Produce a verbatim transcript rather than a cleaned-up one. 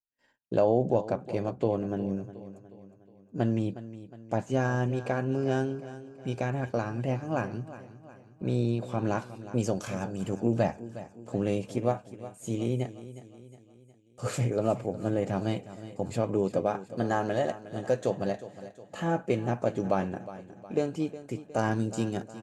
แล้วบวกกับ Game of Thrones มัน มันมีปรัชญา มีการเมือง มีการหักหลังแทงข้างหลัง มีความรัก มีสงคราม มีทุกรูปแบบ ผมเลยคิดว่าซีรีส์เนี่ย เพอร์เฟกต์ สำหรับผม มันเลยทำให้ผมชอบดู แต่ว่ามันนานมาแล้วแหละ มันก็จบมาแล้ว ถ้าเป็น ณ ปัจจุบันน่ะ เรื่องที่ติดตามจริง ๆ อะ